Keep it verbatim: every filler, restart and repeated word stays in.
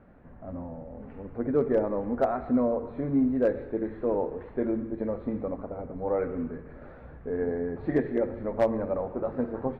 あの時々あの昔の就任時代知ってる人知ってるうちの信徒の方々もおられるんで、えー、しげしげ私の顔見ながら奥田先生年